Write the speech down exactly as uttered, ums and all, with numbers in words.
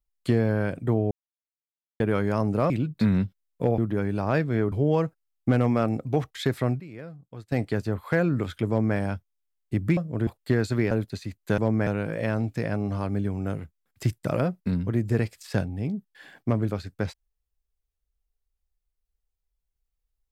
då gjorde jag ju andra bild mm. och gjorde jag ju live och jag gjorde hår. Men om man bortser från det och så tänker jag att jag själv då skulle vara med i bild och så vet jag ute sitter var med en till en och en halv miljoner tittare mm. och det är direktsändning. Man vill vara sitt bästa.